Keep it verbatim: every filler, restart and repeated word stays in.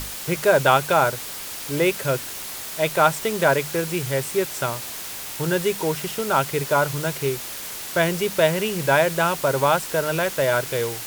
हिक अदाकार, लेखक ऐं कास्टिंग डायरेक्टर जी हैसियत सां हुन जी कोशिशुनि आख़िरकार हुन खे पंहिंजी पहिरीं हिदायत ॾांहुं परवाज़ करण लाइ तयार कयो।